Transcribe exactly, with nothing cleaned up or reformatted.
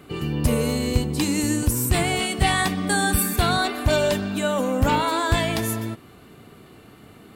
Did you say that the sun hurt your eyes?